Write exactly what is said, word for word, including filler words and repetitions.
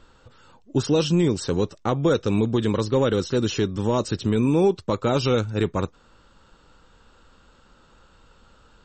усложнился. Вот об этом мы будем разговаривать следующие двадцать минут, пока же репортаж.